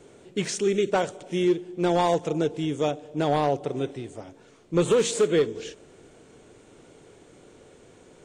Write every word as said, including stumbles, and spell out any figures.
e que se limita a repetir não há alternativa, não há alternativa. Mas hoje sabemos